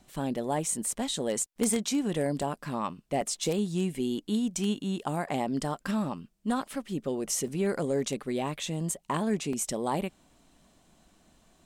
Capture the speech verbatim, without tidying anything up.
find a licensed specialist, visit Juvederm dot com. That's J U V E D E R M dot com. Not for people with severe allergic reactions, allergies to light